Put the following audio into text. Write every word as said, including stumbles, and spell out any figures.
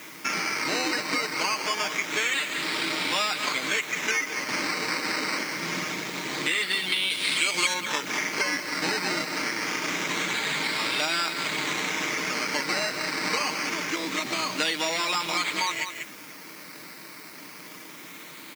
Muito bom aqui tem, basta, make it big. Des ennemis sur l'autre. Voilà. Là, il va y avoir l'embranchement.